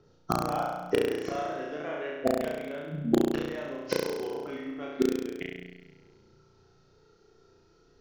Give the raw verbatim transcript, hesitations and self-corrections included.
Zahar ederraren oinarrian boterea lortzeko borroka ilunak ireki.